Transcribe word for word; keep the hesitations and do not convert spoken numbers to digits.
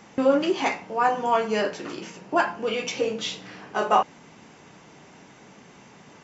you only had one more year to live, what would you change about